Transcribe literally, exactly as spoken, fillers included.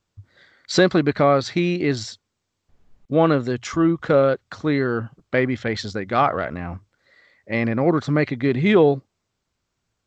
simply because he is one of the true cut, clear baby faces they got right now. And in order to make a good heel,